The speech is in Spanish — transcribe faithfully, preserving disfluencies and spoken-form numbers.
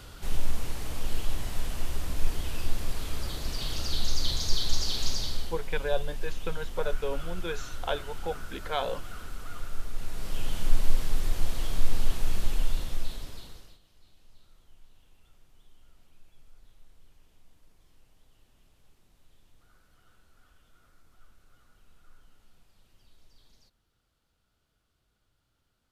Porque realmente esto no es para todo el mundo, es algo complicado.